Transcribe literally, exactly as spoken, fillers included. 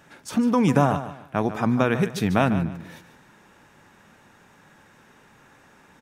선동이다 라고 반발을 했지만